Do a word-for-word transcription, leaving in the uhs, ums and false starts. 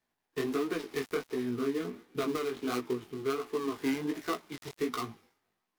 Entonces éstas se enrollan dándoles la acostumbrada forma cilíndrica y se secan.